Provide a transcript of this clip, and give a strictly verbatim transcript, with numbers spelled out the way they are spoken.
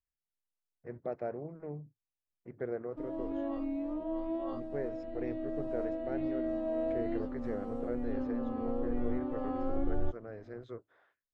empatar uno y perder los otros dos. Y pues, por ejemplo, contra el Español, que creo que se van otra vez de descenso, no me acuerdo bien, pero creo que están otra vez en zona de descenso.